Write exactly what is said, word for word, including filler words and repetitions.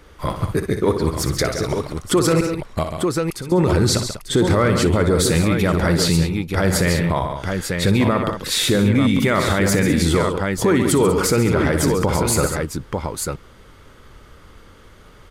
啊，我怎么怎么讲什么？做生意啊，做生意成功的很少，所以台湾有句话叫“生意这样拍心拍生”啊，生意把生意这样拍生的意思说，会做生意的孩子不好生，孩子不好生。